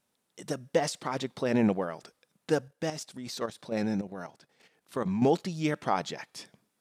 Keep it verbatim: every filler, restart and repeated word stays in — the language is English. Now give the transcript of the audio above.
the best project plan in the world, the best resource plan in the world for a multi-year project.